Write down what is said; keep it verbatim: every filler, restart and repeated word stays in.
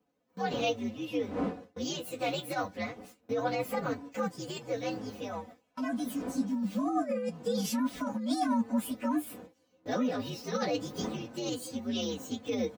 Pour les règles du jeu, vous voyez, c'est un exemple, hein, mais on a ça dans une quantité de domaines différents. Alors des outils nouveaux, euh, des gens formés en conséquence? Bah oui, alors justement, la difficulté, si vous voulez, c'est que